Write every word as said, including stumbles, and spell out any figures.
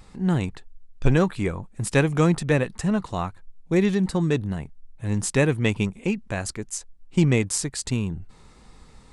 At night, Pinocchio, instead of going to bed at ten o'clock, waited until midnight, and instead of making eight baskets, he made sixteen.